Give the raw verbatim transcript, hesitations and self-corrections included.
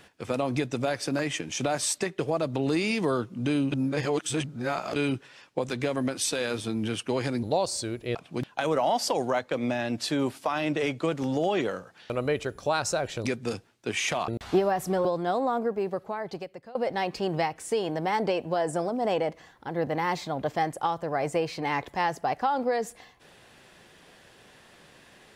if I don't get the vaccination? Should I stick to what I believe or do, do what the government says and just go ahead and lawsuit? I would also recommend to find a good lawyer. And a major class action. Get the, the shot. U S military will no longer be required to get the COVID nineteen vaccine. The mandate was eliminated under the National Defense Authorization Act passed by Congress.